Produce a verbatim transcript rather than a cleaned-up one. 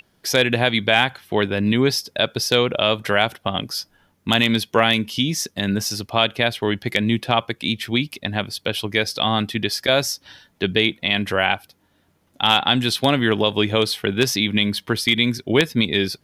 Excited to have you back for the newest episode of Draft Punks. My name is Brian Keese, and this is a podcast where we pick a new topic each week and have a special guest on to discuss, debate, and draft. Uh, I'm just one of your lovely hosts for this evening's proceedings. With me is